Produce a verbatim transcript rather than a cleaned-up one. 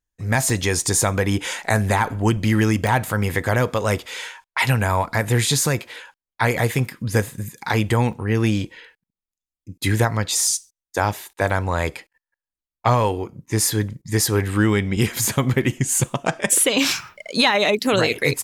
messages to somebody, and that would be really bad for me if it got out. But like, I don't know. I, there's just like, I, I think that I don't really do that much stuff that I'm like, oh, this would this would ruin me if somebody saw it. Same. Yeah, I, I totally right. agree. It's,